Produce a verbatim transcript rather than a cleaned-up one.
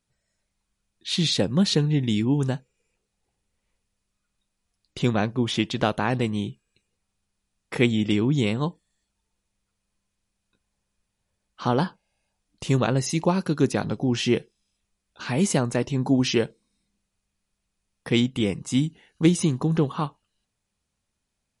是什么生日礼物呢？听完故事知道答案的你，可以留言哦。好了，听完了西瓜哥哥讲的故事，还想再听故事？可以点击微信公众号